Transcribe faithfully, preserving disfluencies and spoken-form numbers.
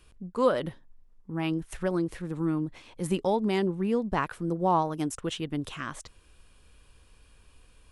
"Good," rang thrilling through the room as the old man reeled back from the wall against which he had been cast.